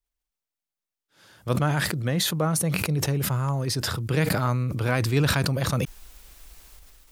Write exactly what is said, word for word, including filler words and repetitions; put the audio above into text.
Wat mij eigenlijk het meest verbaast, denk ik, in dit hele verhaal is het gebrek aan bereidwilligheid om echt aan